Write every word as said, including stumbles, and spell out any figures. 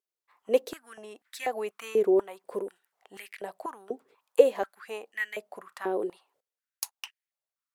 Nĩ kĩguni kĩa gwĩtĩĩrwo Nakuru. Lake Nakuru ĩ hakuhĩ na Nakuru taũni.